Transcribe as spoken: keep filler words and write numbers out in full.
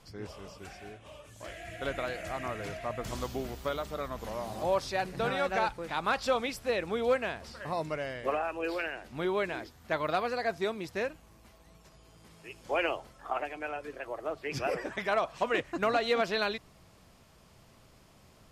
Sí, sí, sí, sí. ¿Qué le trae? Ah, no, le estaba pensando Bubucelas, pero en otro lado, ¿no? José Antonio no, Ca Camacho, mister, muy buenas. Hombre. Hola, muy buenas. Muy buenas. ¿Te acordabas de la canción, mister? Sí, bueno, ahora que me la habéis recordado, sí, claro. Claro, hombre, no la llevas en la lista.